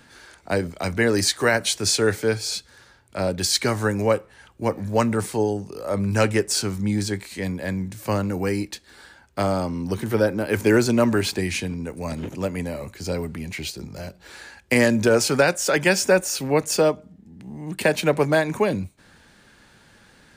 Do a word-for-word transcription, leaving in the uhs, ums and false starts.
I've I've barely scratched the surface, uh, discovering what what wonderful um, nuggets of music and, and fun await. Um, looking for that. If there is a number station one, let me know, because I would be interested in that. And uh, so that's, I guess that's what's up, catching up with Matt and Quinn.